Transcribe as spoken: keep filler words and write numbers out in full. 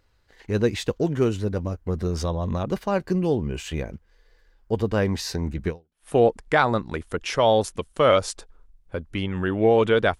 Ya da işte o gözle de bakmadığın zamanlarda farkında olmuyorsun yani. Odadaymışsın gibi. Fought gallantly for Charles the First, had been rewarded after